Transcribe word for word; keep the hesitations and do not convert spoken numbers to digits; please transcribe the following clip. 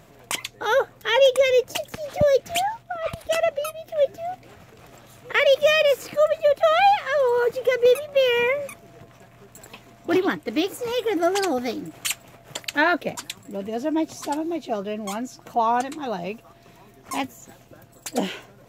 Oh, Audie got a Trixie toy too. Audie got a baby toy too. Audie got a Scooby-Doo toy. Oh, she got Baby Bear. What do you want? The big snake or the little thing? Okay. Well, those are my some of my children. One's clawing at my leg. That's. Ugh.